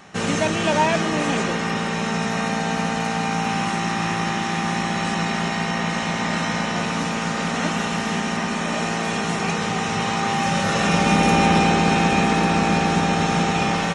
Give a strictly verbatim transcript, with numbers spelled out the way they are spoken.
नहीं लगाया तो नहीं नहीं